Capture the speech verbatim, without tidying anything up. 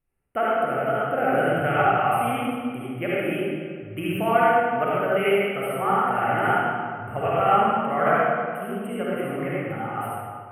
तत्र तत्र ग्रन्थः आसीत् इत्यपि डिफाल्ट् वर्तते, तस्मात् कारणात् भवतां प्रोडक्ट् किञ्चिदपि सम्यक् नास्ति।